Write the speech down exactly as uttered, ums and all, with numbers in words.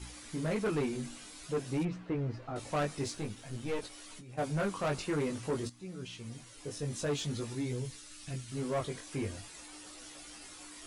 You may believe that these things are quite distinct, and yet we have no criterion for distinguishing the sensations of real and neurotic fear.